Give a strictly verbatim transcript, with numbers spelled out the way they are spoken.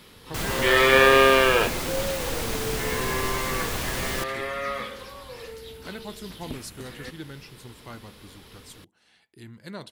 Eine Portion Pommes gehört für viele Menschen zum Freibadbesuch dazu. Im Ennert